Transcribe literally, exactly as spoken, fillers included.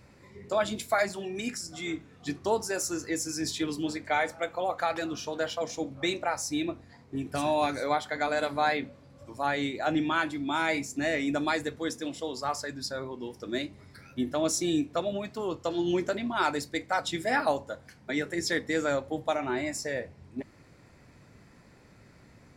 Então a gente faz um mix de, de todos esses, esses estilos musicais para colocar dentro do show, deixar o show bem para cima. Então eu acho que a galera vai, vai animar demais, né? Ainda mais depois ter um showzaço aí do Israel Rodolfo também. Então assim, estamos muito, tamo muito animados, a expectativa é alta. Mas eu tenho certeza, o povo paranaense é...